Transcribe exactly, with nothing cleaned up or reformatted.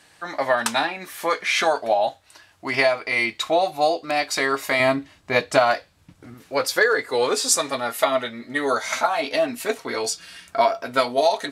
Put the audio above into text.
Of our nine foot short wall, we have a twelve volt max air fan that uh, what's very cool, this is something I've found in newer high-end fifth wheels. Uh, the wall can